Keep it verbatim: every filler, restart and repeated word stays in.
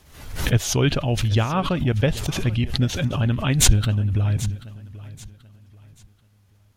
Es sollte auf Jahre ihr bestes Ergebnis in einem Einzelrennen bleiben.